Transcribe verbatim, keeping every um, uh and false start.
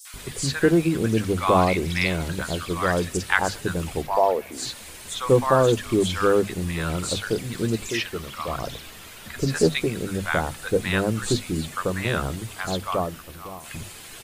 Consider the image of God in man as regards its accidental qualities, so far as to observe in man a certain imitation of God, consisting in the fact that man proceeds from man as God from God.